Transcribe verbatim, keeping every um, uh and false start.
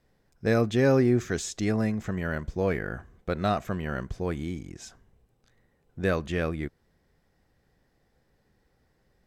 They'll jail you for stealing from your employer, but not from your employees. They'll jail you